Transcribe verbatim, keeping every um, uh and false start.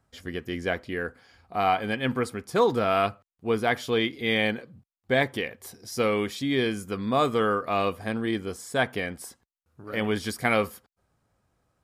I forget the exact year. Uh, and then Empress Matilda was actually in Becket. So she is the mother of Henry the Second, right. and was just kind of